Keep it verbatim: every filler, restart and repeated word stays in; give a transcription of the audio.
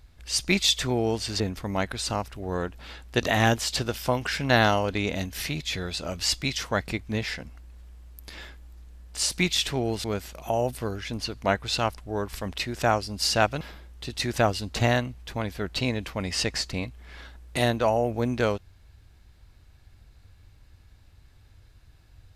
Speech Tools is in for Microsoft Word that adds to the functionality and features of speech recognition. Speech Tools with all versions of Microsoft Word from two thousand seven to two thousand ten, twenty thirteen, and twenty sixteen, and all Windows